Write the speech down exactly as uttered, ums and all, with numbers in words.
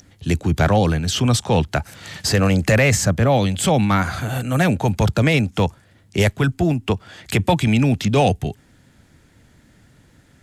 le cui parole nessuno ascolta, se non interessa però, insomma, non è un comportamento. E a quel punto che pochi minuti dopo